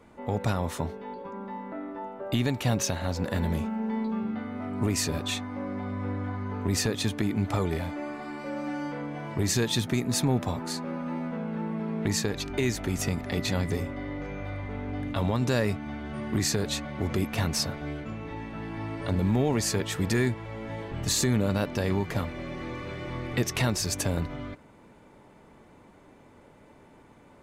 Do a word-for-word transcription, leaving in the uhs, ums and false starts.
all-powerful. Even cancer has an enemy. Research. Research has beaten polio. Research has beaten smallpox. Research is beating H I V. And one day, research will beat cancer. And the more research we do, the sooner that day will come. It's cancer's turn.